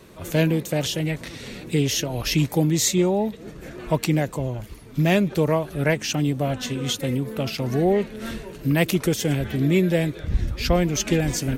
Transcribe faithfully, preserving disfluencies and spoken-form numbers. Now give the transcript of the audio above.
A felnőtt versenyek és a síkomisszió, akinek a mentora Reg Sanyi bácsi, Isten nyugtassa volt, neki köszönhetünk mindent, sajnos kilencven